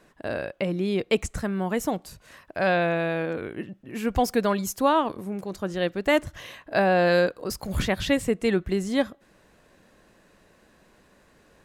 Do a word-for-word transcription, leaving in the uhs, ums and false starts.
euh, elle est extrêmement récente. Euh, je pense que dans l'histoire, vous me contredirez peut-être, euh, ce qu'on recherchait, c'était le plaisir